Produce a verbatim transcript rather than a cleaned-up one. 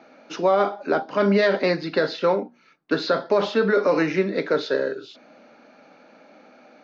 soit la première indication de sa possible origine écossaise.